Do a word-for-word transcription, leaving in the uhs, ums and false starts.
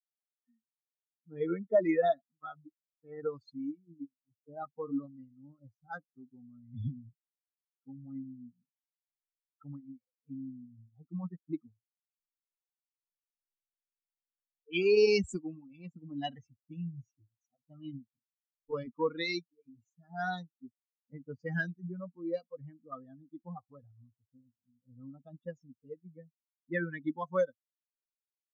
No digo en calidad, más bien, pero sí, o sea, por lo menos, exacto, como en, como en, como en, en- ay, ¿cómo te explico? Eso, como eso, como en la resistencia, exactamente. Fue correcto, exacto. Entonces antes yo no podía, por ejemplo, habían equipos afuera, ¿no? Entonces, era una cancha sintética y había un equipo afuera.